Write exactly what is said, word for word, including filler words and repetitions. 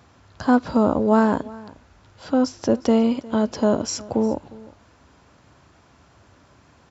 Couple one. First day at school.